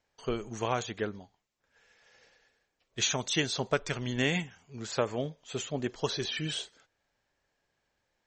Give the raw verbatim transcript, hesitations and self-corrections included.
notre ouvrage également. Les chantiers ne sont pas terminés, nous le savons, ce sont des processus